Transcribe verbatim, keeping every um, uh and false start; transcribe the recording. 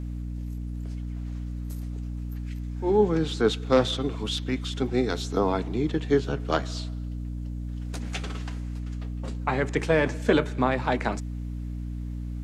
Who is this person who speaks to me as though I needed his advice? I have declared Philip my High Council.